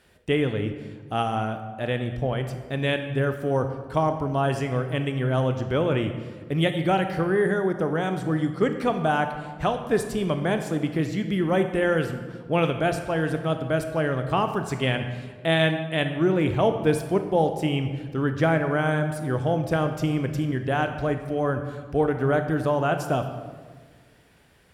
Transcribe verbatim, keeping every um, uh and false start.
daily uh, at any point, and then therefore compromising or ending your eligibility. And yet you got a career here with the Rams where you could come back, help this team immensely, because you'd be right there as one of the best players, if not the best player in the conference again, and and really help this football team, the Regina Rams, your hometown team, a team your dad played for, and board of directors, all that stuff.